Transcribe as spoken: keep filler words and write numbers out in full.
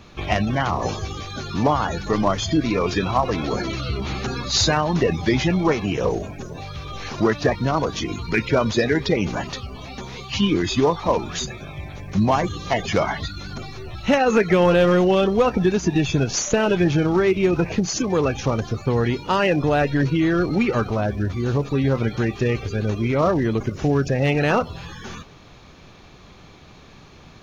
And now, live from our studios in Hollywood, Sound and Vision Radio, where technology becomes entertainment. Here's your host, Mike Etchart. How's it going, everyone? Welcome to this edition of Sound and Vision Radio, the Consumer Electronics Authority. I am glad you're here. We are glad you're here. Hopefully you're having a great day, because I know we are. We are looking forward to hanging out.